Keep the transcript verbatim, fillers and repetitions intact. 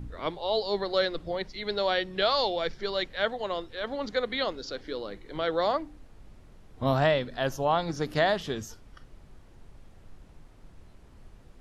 I'm all overlaying the points, even though I know I feel like everyone on everyone's gonna be on this. I feel like. Am I wrong? Well, hey, as long as it cashes.